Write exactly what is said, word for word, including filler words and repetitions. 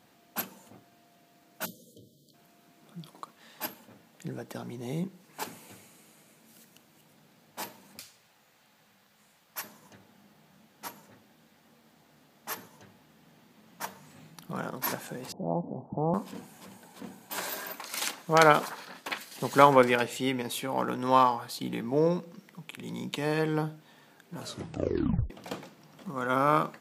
Donc, elle va terminer. Voilà, donc la feuille sort. Voilà. Donc là, on va vérifier, bien sûr, le noir, s'il est bon. Donc il est nickel. Là, voilà.